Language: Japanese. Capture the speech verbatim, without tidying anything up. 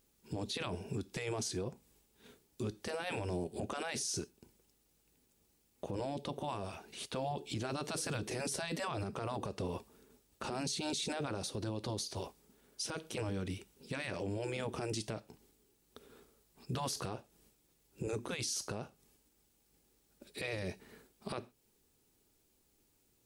もちろん売っていますよ。売ってないものを置かないっす。この男は人を苛立たせる天才ではなかろうかと感心しながら袖を通すと、さっきのよりやや重みを感じた。どうすか？ぬくいっすか？ええ、あ、